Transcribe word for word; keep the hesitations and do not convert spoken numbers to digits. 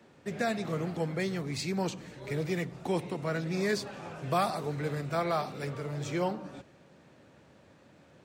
Británico, en un convenio que hicimos que no tiene costo para el M I E S, va a complementar la, la intervención